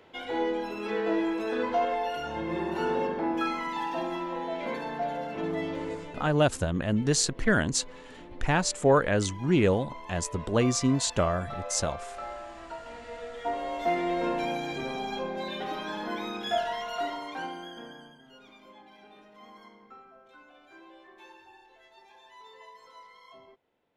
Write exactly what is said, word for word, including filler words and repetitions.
I left them, and this appearance passed for as real as the blazing star itself.